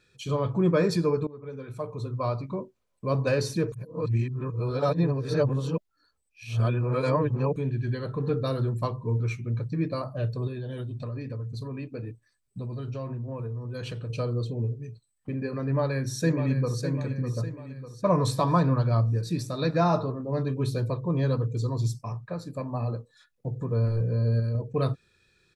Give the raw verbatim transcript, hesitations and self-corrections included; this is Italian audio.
Ci sono alcuni paesi dove tu puoi prendere il falco selvatico, lo addestri e poi quindi ti devi accontentare di un falco cresciuto in cattività e te lo devi tenere tutta la vita perché se lo liberi, dopo tre giorni muore, non riesci a cacciare da solo, capito? Quindi è un animale semi-libero, semi-cattività. Però non sta mai in una gabbia, sì, sta legato nel momento in cui sta in falconiera perché sennò si spacca, si fa male, oppure, eh, oppure